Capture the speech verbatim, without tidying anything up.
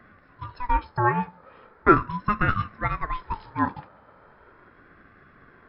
each other's stories. One of the ways that you know it.